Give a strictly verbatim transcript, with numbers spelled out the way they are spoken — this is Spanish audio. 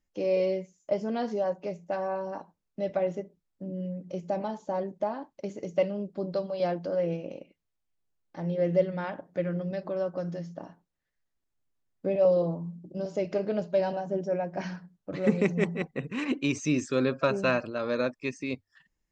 que es, es una ciudad que está, me parece, mm, está más alta, es- está en un punto muy alto de, a nivel del mar, pero no me acuerdo a cuánto está. Pero no sé, creo que nos pega más el sol acá por lo mismo. Y sí, suele Sí, pasar, la verdad que sí.